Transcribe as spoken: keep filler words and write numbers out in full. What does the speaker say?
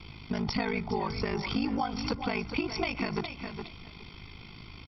And Terry Gore says he wants to play peacemaker, but